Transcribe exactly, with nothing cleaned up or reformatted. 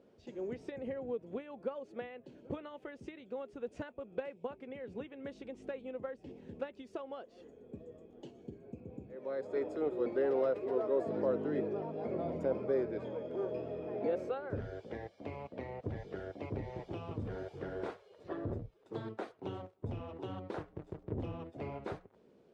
And we're sitting here with Will Ghost, man, putting on for his city, going to the Tampa Bay Buccaneers, leaving Michigan State University. Thank you so much. Everybody stay tuned for Day in the Life of Will Ghost to Part three, Tampa Bay edition. Yes, sir.